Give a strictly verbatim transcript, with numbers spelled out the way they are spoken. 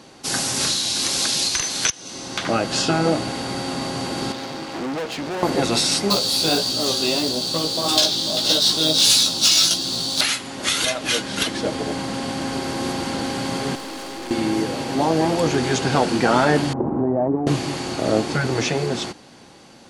like so. And what you want is a slip fit of the angle profile. I'll test this. That looks acceptable. The long rollers are used to help guide the angle uh, through the machine. It's